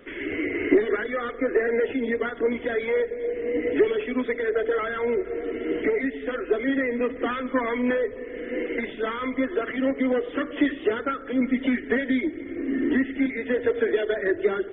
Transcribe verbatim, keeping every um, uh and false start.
मेरे भाइयों, आपके ज़हन नशीन ये बात होनी चाहिए जो मैं शुरू से कहता चला आया हूँ कि इस सरजमीन हिंदुस्तान को हमने इस्लाम के जखीरों की वो सबसे ज्यादा कीमती चीज दे दी जिसकी इसे सबसे ज्यादा एहतियाज